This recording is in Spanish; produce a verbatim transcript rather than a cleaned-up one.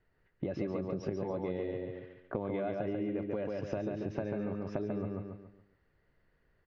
Y así, pues, entonces como que, como que vas ahí y después se salen, se salen unos, salen unos.